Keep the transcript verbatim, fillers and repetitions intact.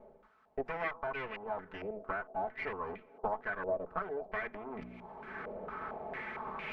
It's a lot better than your game that actually block out a lot of players by being